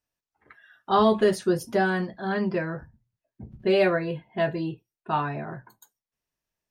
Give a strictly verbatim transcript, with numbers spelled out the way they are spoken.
All this was done under very heavy fire.